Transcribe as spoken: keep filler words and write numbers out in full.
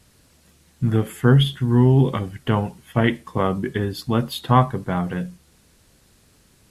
The first rule of Don't Fight Club is let's talk about it.